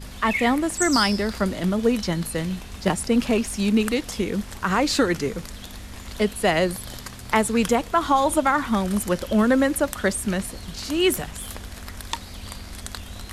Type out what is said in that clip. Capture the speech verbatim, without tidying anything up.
I found this reminder from Emily Jensen, just in case you need it too. I sure do. It says, as we deck the halls of our homes with ornaments of Christmas, Jesus